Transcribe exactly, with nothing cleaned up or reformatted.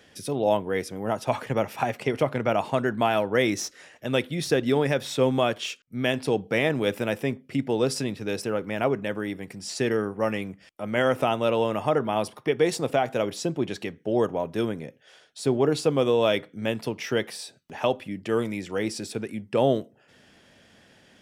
It's a long race. I mean, we're not talking about a five K, we're talking about a hundred mile race. And like you said, you only have so much mental bandwidth. And I think people listening to this, they're like, man, I would never even consider running a marathon, let alone a hundred miles, based on the fact that I would simply just get bored while doing it. So what are some of the like mental tricks that help you during these races so that you don't